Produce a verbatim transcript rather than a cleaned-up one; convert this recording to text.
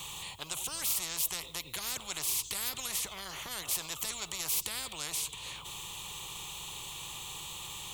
And the first is that, that God would establish our hearts, and that they would be established